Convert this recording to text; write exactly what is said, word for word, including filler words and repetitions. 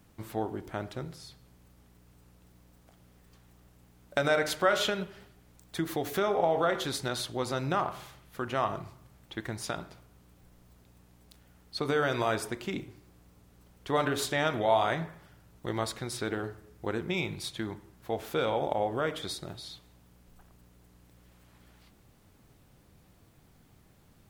for repentance. And that expression, to fulfill all righteousness, was enough for John to consent. So therein lies the key. To understand why, we must consider what it means to fulfill all righteousness.